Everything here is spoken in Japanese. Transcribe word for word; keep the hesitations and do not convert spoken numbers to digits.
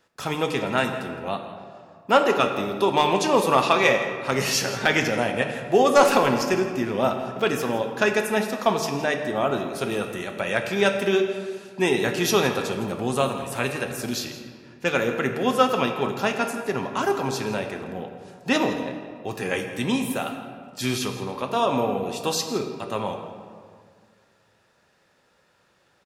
髪の毛がないっていうのは。なんでかっていうと、まあもちろんそのハゲ、ハゲじゃ、ハゲじゃないね。坊主頭にしてるっていうのは、やっぱりその快活な人かもしれないっていうのはある。それだってやっぱり野球やってる、ね、野球少年たちはみんな坊主頭にされてたりするし。だからやっぱり坊主頭イコール快活っていうのもあるかもしれないけども、でもね、お寺行ってみんさ、住職の方はもう等しく頭を